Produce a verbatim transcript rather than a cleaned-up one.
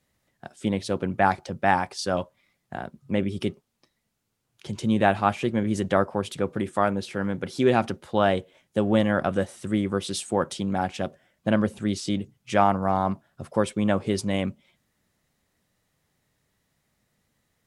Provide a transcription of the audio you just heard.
uh, Phoenix Open back to back. So uh, maybe he could continue that hot streak. Maybe he's a dark horse to go pretty far in this tournament, but he would have to play the winner of the three versus fourteen matchup, the number three seed, Jon Rahm. Of course, we know his name.